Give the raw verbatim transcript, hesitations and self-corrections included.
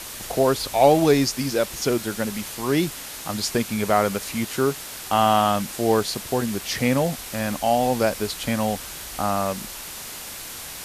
Of course, always these episodes are going to be free. I'm just thinking about in the future um, for supporting the channel and all that this channel um,